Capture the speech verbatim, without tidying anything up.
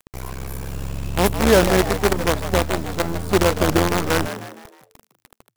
Hopefully I make it to the bus stop and sila pwede mo mag-ride.